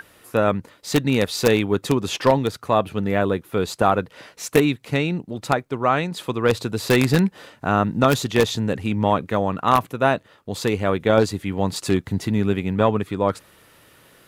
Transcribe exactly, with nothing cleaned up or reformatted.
Um, Sydney F C were two of the strongest clubs when the A-League first started. Steve Keane will take the reins for the rest of the season. Um, no suggestion that he might go on after that. We'll see how he goes if he wants to continue living in Melbourne, if he likes